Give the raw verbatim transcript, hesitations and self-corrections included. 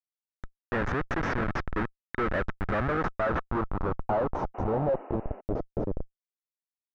Der Sezessionsbrief gilt als besonderes Beispiel dieses Teils zweihundertfünfzig bis